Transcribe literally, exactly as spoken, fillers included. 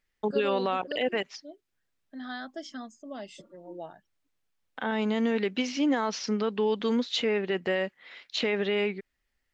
Çocuklar oluyorlar. oldukları Evet, için hani hayata şanslı başlıyorlar. aynen öyle. Biz yine aslında doğduğumuz çevrede, çevreye